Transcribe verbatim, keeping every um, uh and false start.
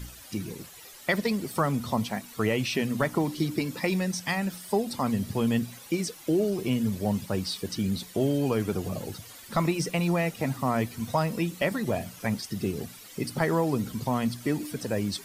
deal. Everything from content creation, record keeping, payments, and full-time employment is all in one place for teams all over the world. Companies anywhere can hire compliantly everywhere thanks to Deel. It's payroll and compliance built for today's